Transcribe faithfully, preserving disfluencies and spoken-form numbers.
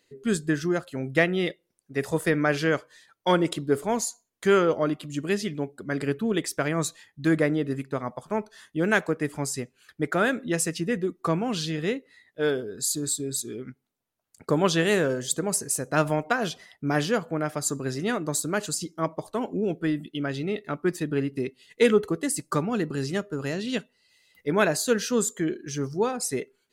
plus de joueurs qui ont gagné des trophées majeurs en équipe de France qu'en l'équipe du Brésil. Donc, malgré tout, l'expérience de gagner des victoires importantes, il y en a côté français. Mais quand même, il y a cette idée de comment gérer euh, ce... ce, ce Comment gérer justement cet avantage majeur qu'on a face aux Brésiliens dans ce match aussi important où on peut imaginer un peu de fébrilité. Et l'autre côté, c'est comment les Brésiliens peuvent réagir. Et moi, la seule chose que je vois, c'est